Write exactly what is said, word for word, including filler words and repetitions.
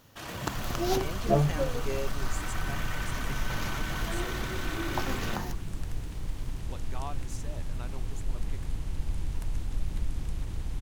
The engine sounds good. What God has said, and I don't just want to pick